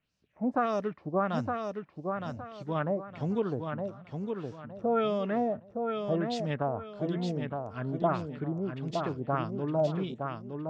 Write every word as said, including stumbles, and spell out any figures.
행사를 주관한 행사를 주관한 기관에 경고를 했습니다. 경고를 했습니다. 표현의 표현의 자율침해다, 그림침해다, 아니다, 그림이 정치적이다, 논란이 논란.